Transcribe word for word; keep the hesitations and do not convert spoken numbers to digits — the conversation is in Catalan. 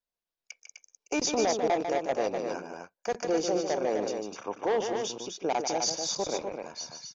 És una planta perenne que creix en terrenys rocosos i platges sorrenques.